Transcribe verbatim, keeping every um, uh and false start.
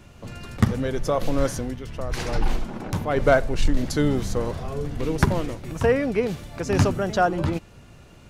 They made it tough on us, and we just tried to like fight back with shooting twos. So, but it was fun though. Masaya yung game kasi sobrang challenging.